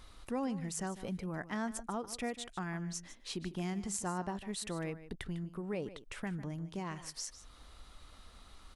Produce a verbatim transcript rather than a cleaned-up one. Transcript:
Throwing herself into her aunt's outstretched arms, she began to sob out her story between great, trembling gasps.